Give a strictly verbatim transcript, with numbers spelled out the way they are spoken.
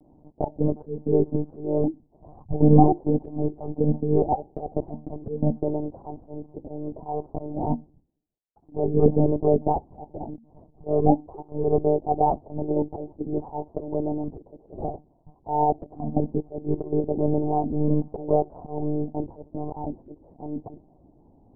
I would like you to meet something new at Jefferson Consumer Film Conference in California, where you are going to break that session. So let's talk a little bit about some of the advice that you have for women in particular. Uh, the conference, you said you believe that women want meaningful work, home, and personal lives. Can you say anything?